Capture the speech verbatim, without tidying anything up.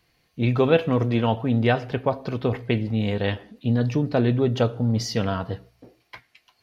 Il governo ordinò quindi altre quattro torpediniere, in aggiunta alle due già commissionate.